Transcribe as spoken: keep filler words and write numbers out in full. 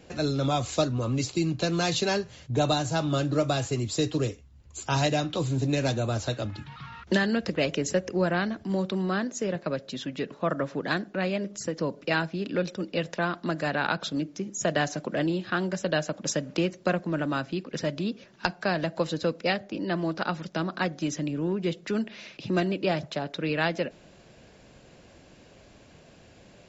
dhala namaaf falmu Amnesty International gabaasaan maandura baaseen ibsee ture. Tsaayidaamxoo Finfinneerraa gabaasaa qabdi. Naannoo Tigraay keessatti waraana mootummaan seera kabachiisu jedhu hordofuudhaan raayyaan ittisa Itoophiyaa fi loltuun Eertiraa magaalaa Aksuumitti sadaasa kudhanii hanga sadaasa kudha saddeet bara kuma lamaa fi kudha sadii akka lakkoofsa Itoophiyaatti namoota afurtama ajjeesaniiru jechuun himanni dhiyaachaa tureeraa jira.